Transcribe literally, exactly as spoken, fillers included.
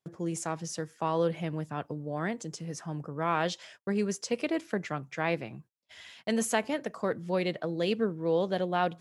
police officer followed him without a warrant into his home garage, where he was ticketed for drunk driving. In the second, the court voided a labor rule that allowed